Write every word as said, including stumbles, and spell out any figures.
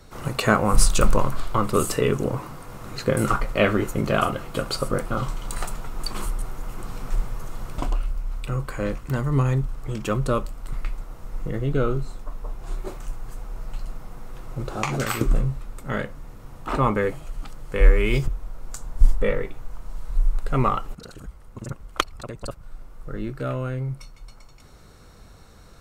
My cat wants to jump on onto the table. He's gonna knock everything down if he jumps up right now. Okay, never mind. He jumped up. Here he goes. On top of everything. Alright. Come on, Barry. Barry. Barry. Come on. Where are you going?